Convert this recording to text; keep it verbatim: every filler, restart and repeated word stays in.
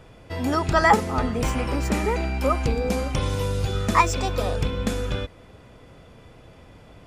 blue color on this little finger. Okay. I'll stick it.